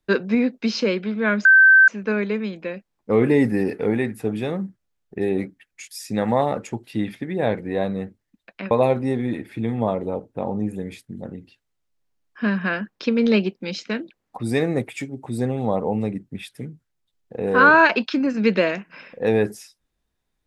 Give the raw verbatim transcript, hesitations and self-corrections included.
Ö- Büyük bir şey. Bilmiyorum, sizde öyle miydi? Öyleydi, öyleydi tabii canım. Ee, sinema çok keyifli bir yerdi yani. Evet. Babalar diye bir film vardı hatta onu izlemiştim ben ilk. Hı hı. Kiminle gitmiştin? Kuzenimle küçük bir kuzenim var onunla gitmiştim. Ee, Ha, ikiniz bir de. evet